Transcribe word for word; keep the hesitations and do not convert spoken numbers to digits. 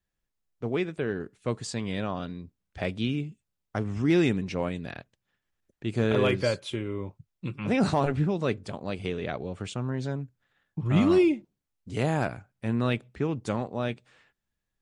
the way that they're focusing in on Peggy, I really am enjoying that. Because I like that too. Mm-hmm. I think a lot of people like don't like Haley Atwell for some reason. Really? Um, yeah. And like people don't like